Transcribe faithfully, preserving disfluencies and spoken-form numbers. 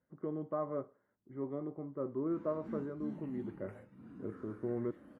porque eu não tava jogando no computador e eu tava fazendo comida, cara. Eu tô com o meu